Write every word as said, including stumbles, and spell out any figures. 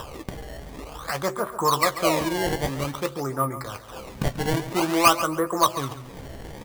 Aquestes corbes són línies de tendència polinòmica, que es podem formular també com a funció.